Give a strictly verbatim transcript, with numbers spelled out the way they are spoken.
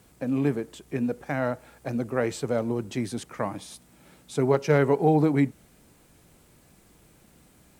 and live it in the power and the grace of our Lord Jesus Christ. So watch over all that we